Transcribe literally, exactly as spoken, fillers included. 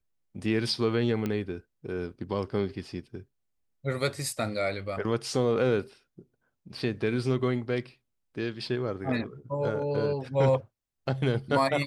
Diğeri Slovenya mı neydi? Ee, bir Balkan ülkesiydi. Hırvatistan galiba. Hırvatistan, evet. Şey, There is no going back diye bir şey vardı galiba. Aynen. Ha, evet. Oh, oh, Aynen. my